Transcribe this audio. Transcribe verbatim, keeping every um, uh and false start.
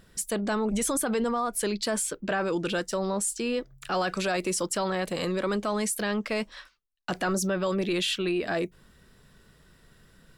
Amsterdamu, kde som sa venovala celý čas práve udržateľnosti, ale akože aj tej sociálnej a tej environmentálnej stránke. A tam sme veľmi riešili aj